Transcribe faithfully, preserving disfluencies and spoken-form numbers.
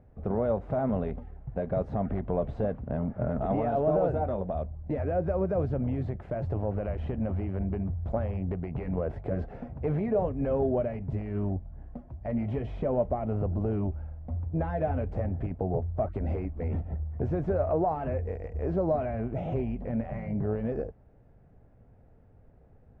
The royal family that got some people upset, and uh, I yeah, well, what was that all about? Yeah, that, that, that was a music festival that I shouldn't have even been playing to begin with, because if you don't know what I do, and you just show up out of the blue, nine out of ten people will fucking hate me. It's, it's a, a lot of, it's a lot of hate and anger, and it,